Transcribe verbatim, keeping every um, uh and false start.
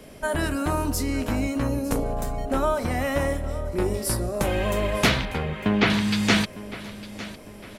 나를 움직이는 너의 미소